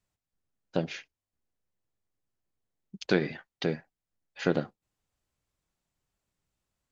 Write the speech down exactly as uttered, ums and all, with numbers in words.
但是对对，是的。